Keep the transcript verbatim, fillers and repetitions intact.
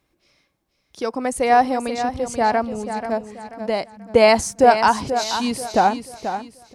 que eu comecei a realmente apreciar a música de, desta artista.